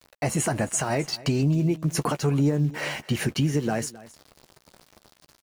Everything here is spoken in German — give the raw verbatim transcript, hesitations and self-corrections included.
Es ist an der Zeit, denjenigen zu gratulieren, die für diese Leistung